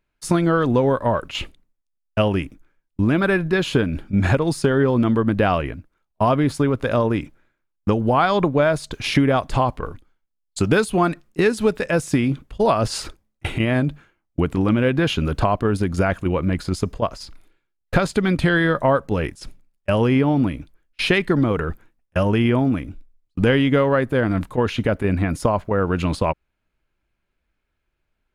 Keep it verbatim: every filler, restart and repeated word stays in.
Slinger Lower Arch, L E. Limited edition metal serial number medallion, obviously with the L E. The Wild West Shootout Topper. So this one is with the S E Plus and with the limited edition. The topper is exactly what makes this a plus. Custom interior art blades, L E only. Shaker motor, L E only. So there you go right there. And of course you got the enhanced software, original software.